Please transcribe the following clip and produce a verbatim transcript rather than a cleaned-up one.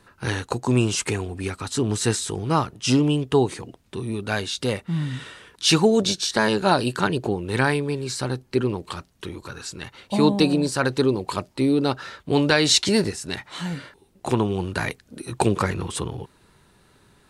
えー、国民主権を脅かす無節操な住民投票という題して、うん、地方自治体がいかにこう狙い目にされてるのかというかですね、標的にされてるのかっていうような問題意識でですね、はい、この問題、今回のその